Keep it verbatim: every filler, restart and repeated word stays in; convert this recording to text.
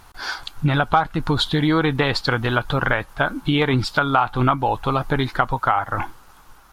Nella parte posteriore destra della torretta vi era installata una botola per il capocarro.